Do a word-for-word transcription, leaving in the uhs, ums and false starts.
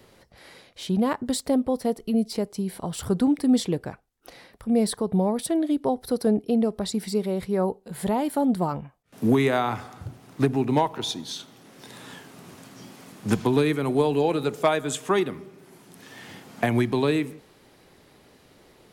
China bestempelt het initiatief als gedoemd te mislukken. Premier Scott Morrison riep op tot een Indo-Pacifische regio vrij van dwang. We are liberal democracies that believe in a world order that favors freedom. And we believe